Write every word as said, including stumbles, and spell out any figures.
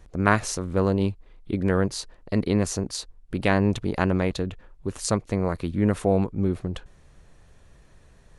the mass of villainy, ignorance, and innocence began to be animated with something like a uniform movement.